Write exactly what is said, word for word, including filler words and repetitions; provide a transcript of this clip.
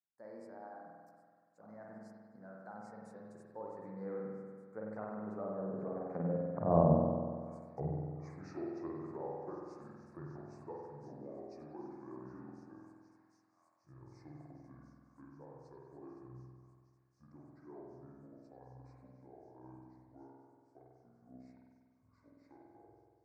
days. Uh, Johnny Evans, you know, Dan Simpson, just boys that he knew. Great company as well. They were like, oh. Oh, should we sort of turn the carpets, these things on stuff into one or two ways really, you know, some could be big night templates and they don't gel people all the time, the schools are, uh, doesn't work, but it does, we sort of sell that.